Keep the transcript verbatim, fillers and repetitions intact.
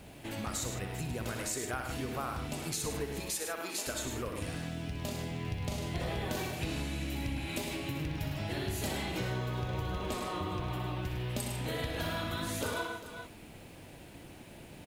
Mas sobre ti amanecerá Jehová, y sobre ti será vista su gloria.